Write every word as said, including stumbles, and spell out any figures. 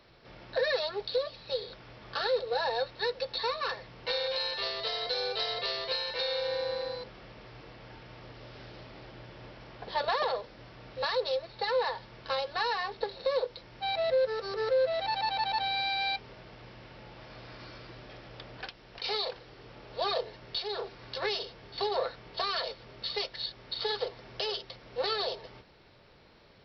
I'm Casey. I love the guitar. Hello, my name is Stella. I love the flute. Ten. One, two, three, four, five, six, seven, eight, nine.